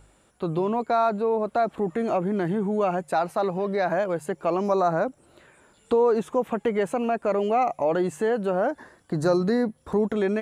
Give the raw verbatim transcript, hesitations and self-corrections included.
तो दोनों का जो होता है फ्रूटिंग अभी नहीं हुआ है, चार साल हो गया है, वैसे कलम वाला है। तो इसको फर्टिगेशन मैं करूँगा और इसे जो है कि जल्दी फ्रूट लेने